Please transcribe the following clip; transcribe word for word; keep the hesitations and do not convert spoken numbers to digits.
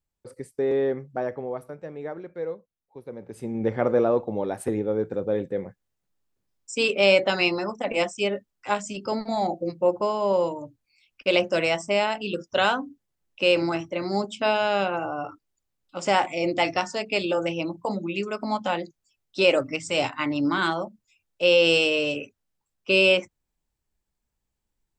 pues, que esté, vaya, como bastante amigable, pero justamente sin dejar de lado como la seriedad de tratar el tema. Sí, eh, también me gustaría hacer así como un poco que la historia sea ilustrada, que muestre mucha, o sea, en tal caso de que lo dejemos como un libro como tal, quiero que sea animado, eh, que